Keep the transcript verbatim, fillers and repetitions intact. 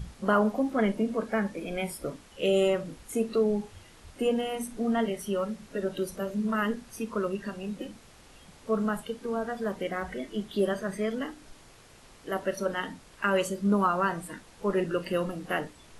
va un componente importante en esto. Eh, si tú tienes una lesión, pero tú estás mal psicológicamente, por más que tú hagas la terapia y quieras hacerla, la persona a veces no avanza por el bloqueo mental.